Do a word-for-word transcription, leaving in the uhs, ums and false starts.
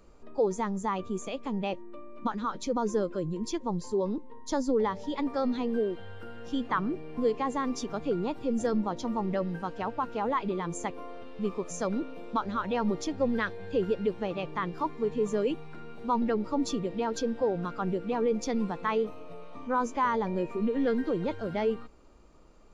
Cổ dàng dài thì sẽ càng đẹp. Bọn họ chưa bao giờ cởi những chiếc vòng xuống, cho dù là khi ăn cơm hay ngủ. Khi tắm, người Kazan chỉ có thể nhét thêm rơm vào trong vòng đồng và kéo qua kéo lại để làm sạch. Vì cuộc sống, bọn họ đeo một chiếc gông nặng, thể hiện được vẻ đẹp tàn khốc với thế giới. Vòng đồng không chỉ được đeo trên cổ mà còn được đeo lên chân và tay. Rozga là người phụ nữ lớn tuổi nhất ở đây.